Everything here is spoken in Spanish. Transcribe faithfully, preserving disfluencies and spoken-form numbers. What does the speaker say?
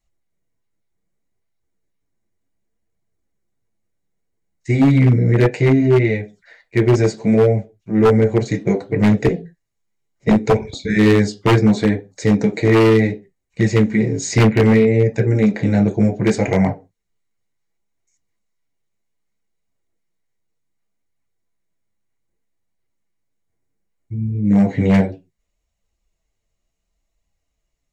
Sí, mira que, que pues es como lo mejorcito actualmente. Entonces, pues no sé, siento que, que siempre, siempre me terminé inclinando como por esa rama. No, genial.